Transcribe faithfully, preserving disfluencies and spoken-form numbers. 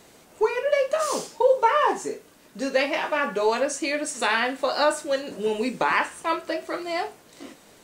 Where do they go? Who buys it? Do they have our daughters here to sign for us when, when we buy something from them?